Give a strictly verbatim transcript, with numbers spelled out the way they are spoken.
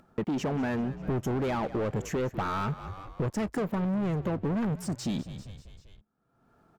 弟兄们补足了我的缺乏，我在各方面都不让自己